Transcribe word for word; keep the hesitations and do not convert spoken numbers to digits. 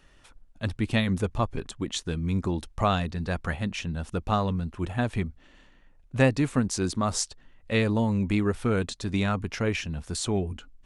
and became the puppet which the mingled pride and apprehension of the Parliament would have him, their differences must ere long be referred to the arbitration of the sword.